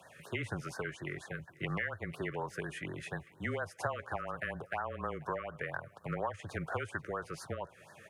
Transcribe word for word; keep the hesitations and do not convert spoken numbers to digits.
Communications Association, the American Cable Association, U S Telecom, and Alamo Broadband. And the Washington Post reports a small